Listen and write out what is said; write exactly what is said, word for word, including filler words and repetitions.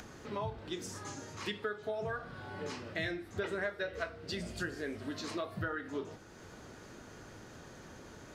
Malt gives deeper color and doesn't have that astringent, which is not very good.